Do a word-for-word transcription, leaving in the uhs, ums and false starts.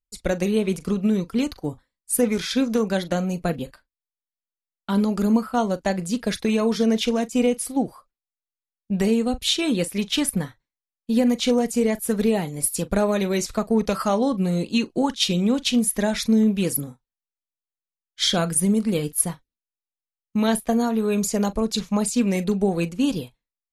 продырявить грудную клетку, совершив долгожданный побег. Оно громыхало так дико, что я уже начала терять слух. Да и вообще, если честно, я начала теряться в реальности, проваливаясь в какую-то холодную и очень-очень страшную бездну. Шаг замедляется. Мы останавливаемся напротив массивной дубовой двери,